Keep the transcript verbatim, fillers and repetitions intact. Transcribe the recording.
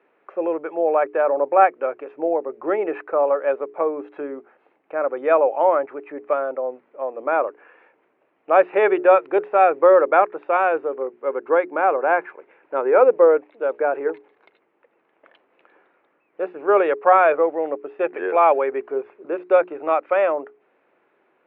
looks a little bit more like that on a black duck. It's more of a greenish color as opposed to kind of a yellow-orange, which you'd find on, on the mallard. Nice heavy duck, good-sized bird, about the size of a, of a Drake mallard, actually. Now, the other bird that I've got here, this is really a prize over on the Pacific yeah. Flyway because this duck is not found